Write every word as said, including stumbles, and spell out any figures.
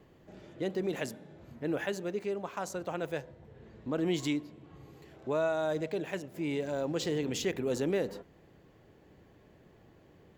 ينتمي الحزب، لأنه حزب هذيك هي المحاصرة اللي طحنا فيها مرة من جديد. وإذا كان الحزب فيه مشاكل وأزمات